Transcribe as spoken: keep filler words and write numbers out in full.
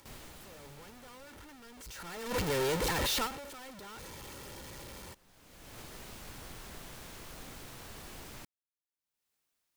For a one dollar per month trial period at Shopify dot com.